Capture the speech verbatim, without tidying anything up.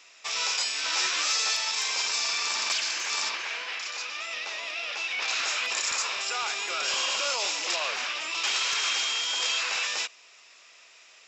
Shotgun, middle slug.